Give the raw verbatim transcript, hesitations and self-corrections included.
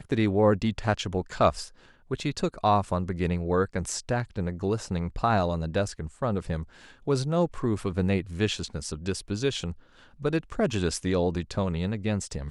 that he wore detachable cuffs, which he took off on beginning work and stacked in a glistening pile on the desk in front of him, was no proof of innate viciousness of disposition, but it prejudiced the old Etonian against him.